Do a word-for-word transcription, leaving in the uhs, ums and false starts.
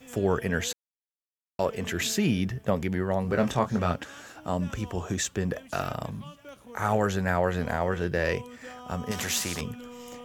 for intercession. I'll intercede, don't get me wrong, but I'm talking about um, people who spend um, hours and hours and hours a day um, interceding.